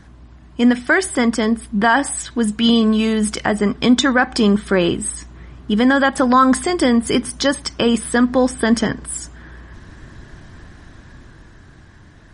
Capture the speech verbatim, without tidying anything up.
In the first sentence, thus was being used as an interrupting phrase. Even though that's a long sentence, it's just a simple sentence.